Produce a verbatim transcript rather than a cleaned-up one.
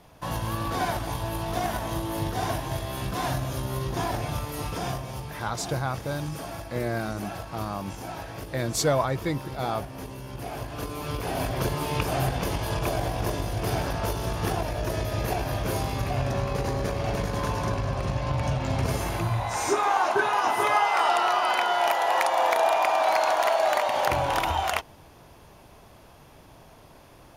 has to happen, and um, and so I think uh,